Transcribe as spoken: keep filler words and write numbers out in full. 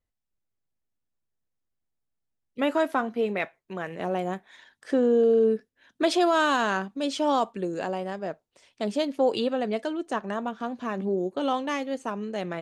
ไม่ค่อยฟังเพลงแบบเหมือนอะไรนะคือไม่ใช่ว่าไม่ชอบหรืออะไรนะแบบอย่างเช่นโฟอีฟอะไรแบบเนี้ยก็รู้จักนะบางครั้งผ่านหูก็ร้องได้ด้วยซ้ำแต่หมาย